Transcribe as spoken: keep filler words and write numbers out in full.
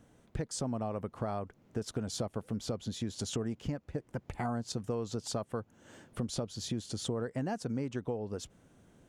pick someone out of a crowd that's going to suffer from substance use disorder. You can't pick the parents of those that suffer from substance use disorder. And that's a major goal of this